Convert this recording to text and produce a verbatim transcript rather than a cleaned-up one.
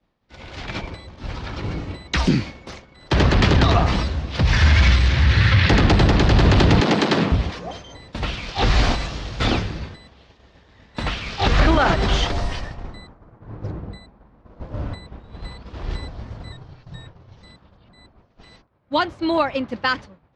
Once more into battle.